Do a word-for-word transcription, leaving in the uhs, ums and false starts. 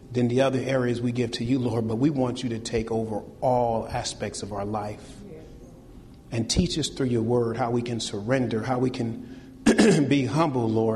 than the other areas we give to you, Lord, but we want you to take over all aspects of our life and teach us through your word how we can surrender, how we can be humble, Lord.